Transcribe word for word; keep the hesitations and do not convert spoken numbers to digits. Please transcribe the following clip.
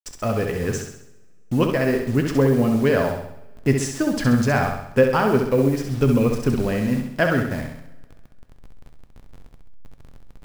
of it is, look at it which way one will, it still turns out that I was always the most to blame in everything.